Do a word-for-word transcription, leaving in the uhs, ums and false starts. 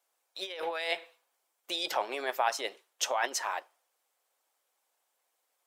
夜辉第一桶，你有没有发现传产？